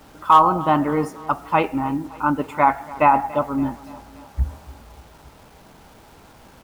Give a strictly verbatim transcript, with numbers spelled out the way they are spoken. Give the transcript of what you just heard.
Colin Bender's Uptight Men on the track Bad Government.